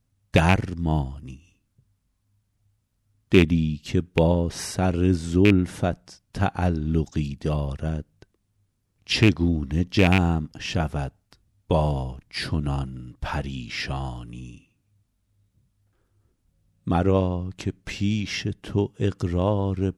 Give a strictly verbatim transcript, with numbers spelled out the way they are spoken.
درمانی. دلی که با سر زلفت تعلقی دارد چگونه جمع شود با چنان پریشانی. مرا که پیش تو اقرار